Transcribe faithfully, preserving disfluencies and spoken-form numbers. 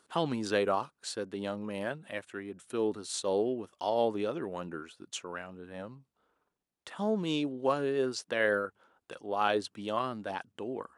"Tell me, Zadok," said the young man, after he had filled his soul with all the other wonders that surrounded him, "tell me what is there that lies beyond that door?"